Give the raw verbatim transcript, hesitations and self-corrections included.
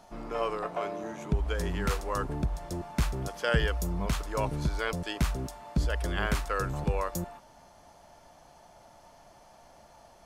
Another unusual day here at work. I tell you, most of the office is empty, second and third floor.